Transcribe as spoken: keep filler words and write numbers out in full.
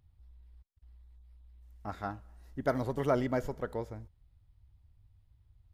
Ajá. Y para nosotros la lima es otra cosa.